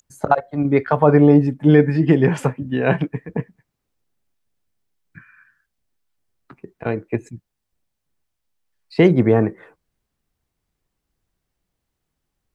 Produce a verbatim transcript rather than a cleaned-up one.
Sakin bir kafa dinleyici dinletici geliyor sanki yani. Evet, kesin. Şey gibi yani,